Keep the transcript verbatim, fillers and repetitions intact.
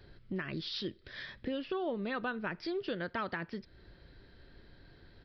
哪一世。比如说我没有办法精准的到达自己